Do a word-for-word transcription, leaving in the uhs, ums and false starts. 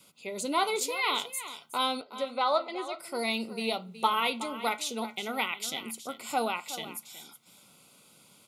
Here's another chance. Um, development is occurring via bidirectional interactions or coactions.